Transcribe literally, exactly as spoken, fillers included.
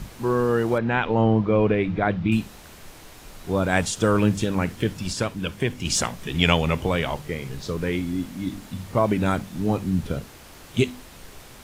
It wasn't that long ago they got beat, what, at Sterlington, like fifty-something to fifty-something, you know, in a playoff game. And so they you, probably not wanting to get